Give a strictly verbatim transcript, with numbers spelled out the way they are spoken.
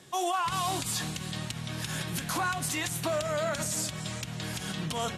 Out, the clouds disperse, but